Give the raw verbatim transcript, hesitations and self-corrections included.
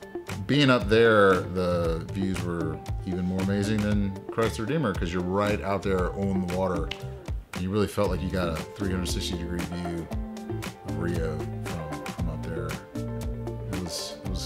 Being up there, the views were even more amazing than Christ the Redeemer because you're right out there on the water. And you really felt like you got a three hundred sixty degree view of Rio from, from up there. It was, it was